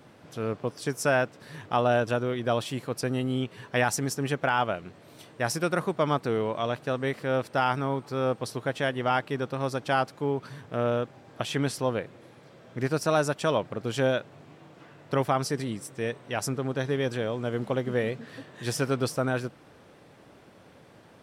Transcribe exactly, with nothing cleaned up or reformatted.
po třicet, ale řadu i dalších ocenění a já si myslím, že právem. Já si to trochu pamatuju, ale chtěl bych vtáhnout posluchače a diváky do toho začátku vašimi slovy. Kdy to celé začalo, protože troufám si říct, já jsem tomu tehdy věřil, nevím kolik vy, že se to dostane až do